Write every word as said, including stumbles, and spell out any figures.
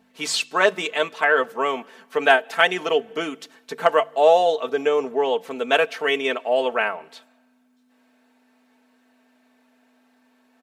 He spread the empire of Rome from that tiny little boot to cover all of the known world, from the Mediterranean all around.